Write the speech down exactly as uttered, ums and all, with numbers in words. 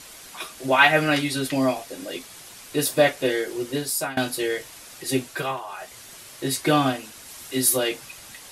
why haven't I used this more often? Like, this Vector with this silencer is a god. This gun is like